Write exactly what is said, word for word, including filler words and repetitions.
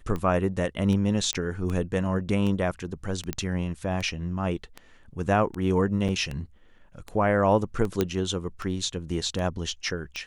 provided that any minister who had been ordained after the Presbyterian fashion might, without reordination, acquire all the privileges of a priest of the established church.